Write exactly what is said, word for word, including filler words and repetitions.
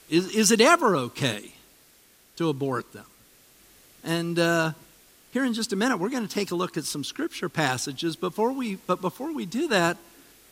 Is, is it ever okay to abort them? And uh, here in just a minute, we're going to take a look at some scripture passages. Before we, but before we do that,